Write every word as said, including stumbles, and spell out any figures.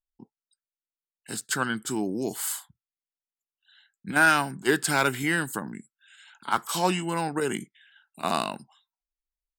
has turned into a wolf. Now they're tired of hearing from you. I call you when I'm ready. Um,